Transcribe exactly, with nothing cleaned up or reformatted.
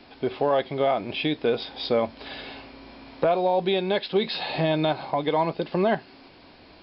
before I can go out and shoot this. So that'll all be in next week's, and uh, I'll get on with it from there.